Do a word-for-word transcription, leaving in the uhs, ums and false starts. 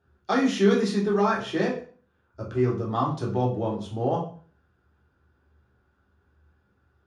"Are you sure this is the right ship?" appealed the man to Bob once more.